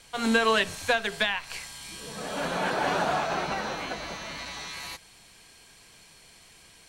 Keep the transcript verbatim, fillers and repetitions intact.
On the middle and feather back.